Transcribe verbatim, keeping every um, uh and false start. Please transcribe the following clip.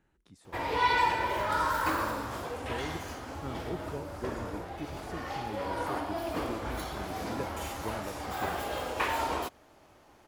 qui sera un record réalisé pour celle qui n'a eu de cesse de figurer dans les villes dans la cité.